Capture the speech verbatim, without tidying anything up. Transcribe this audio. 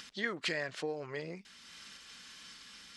You can't fool me.